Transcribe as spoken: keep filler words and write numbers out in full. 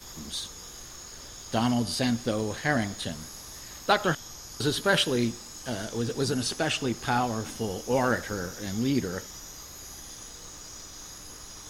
Donald Xantho Harrington. Doctor was especially uh, was was an especially powerful orator and leader.